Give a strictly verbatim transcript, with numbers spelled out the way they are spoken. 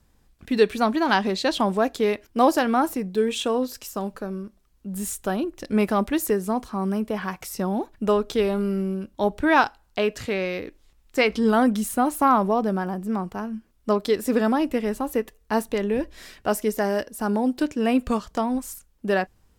Puis de plus en plus dans la recherche, on voit que non seulement c'est deux choses qui sont comme distinctes, mais qu'en plus elles entrent en interaction. Donc euh, on peut être, euh, être languissant sans avoir de maladie mentale. Donc c'est vraiment intéressant cet aspect-là, parce que ça, ça montre toute l'importance de la